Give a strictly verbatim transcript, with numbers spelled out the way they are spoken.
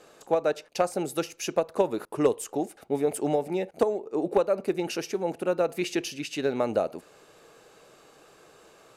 składać czasem z dość przypadkowych klocków, mówiąc umownie, tą układankę większościową, która da dwieście trzydzieści jeden mandatów.